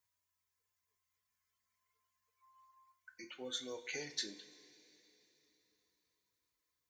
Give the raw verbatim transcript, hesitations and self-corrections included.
It was located